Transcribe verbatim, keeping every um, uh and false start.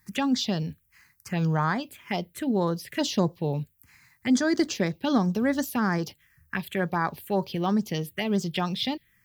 the junction. Turn right, head towards Kashopo. Enjoy the trip along the riverside. After about four kilometres, there is a junction